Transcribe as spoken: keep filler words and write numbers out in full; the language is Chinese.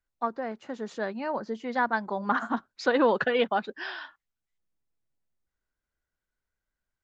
哦，对，确实是因为我是居家办公嘛，所以我可以划手